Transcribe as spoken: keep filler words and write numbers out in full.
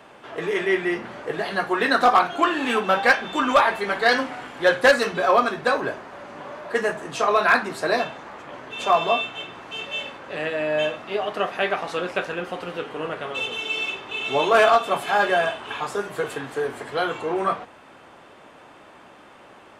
اللي, اللي, اللي احنا كلنا طبعا كل مكان كل واحد في مكانه يلتزم باوامر الدوله كده ان شاء الله نعدي بسلام ان شاء الله. اه ايه اطرف حاجه حصلت لك خلال فتره الكورونا كمان؟ والله اطرف حاجه حصلت في, في, في خلال الكورونا